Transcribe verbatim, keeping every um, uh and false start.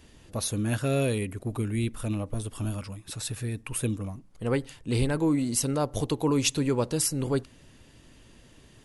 passe maire et du coup que lui prenne la place de premier adjoint. Ça s'est fait tout simplement. Baina bai, lehenago izan da protokolo istoio batez, norbait